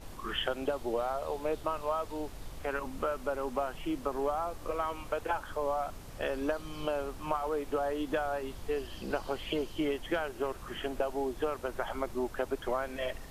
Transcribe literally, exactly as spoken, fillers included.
کوشەندە بووە ئومێدمان وابوو بەرەوباشی بڕوا بەڵام بەداخەوە لەم ماوەی دواییدا نەخۆشیەکی هێچگار زۆر کوشندە بوو زۆر بە زەحمەت بوو کە بتوانێت